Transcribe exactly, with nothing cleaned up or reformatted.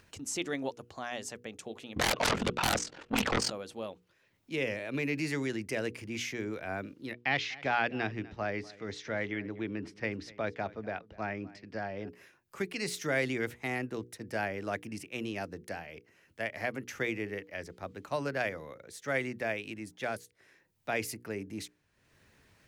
considering what the players have been talking about over the past week or so as well. Yeah, I mean, it is a really delicate issue. Um, you know, Ash Gardner, who plays for Australia in the women's team, spoke up about playing today. And Cricket Australia have handled today like it is any other day. They haven't treated it as a public holiday or Australia Day. It is just basically this